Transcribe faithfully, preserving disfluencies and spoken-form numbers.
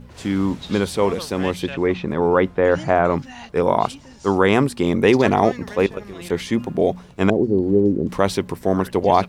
to Minnesota, similar situation. They were right there, had them, they lost. The Rams game, they went out and played like it was their Super Bowl, and that was a really impressive performance to watch.